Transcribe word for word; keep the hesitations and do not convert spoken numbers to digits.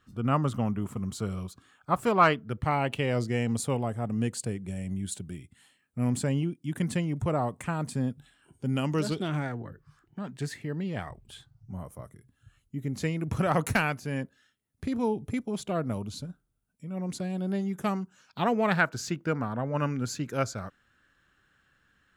the numbers going to do for themselves. I feel like the podcast game is sort of like how the mixtape game used to be. You know what I'm saying? You you continue to put out content, the numbers. That's are, not how it works. No, just hear me out, motherfucker. You continue to put out content, people people start noticing. You know what I'm saying? And then you come. I don't want to have to seek them out. I want them to seek us out.